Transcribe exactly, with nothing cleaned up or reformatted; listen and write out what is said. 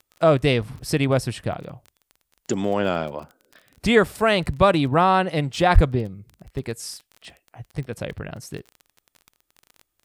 Oh, Dave, city west of Chicago. Des Moines, Iowa. Dear Frank, Buddy, Ron, and Jacobim. I think it's. I think that's how you pronounced it.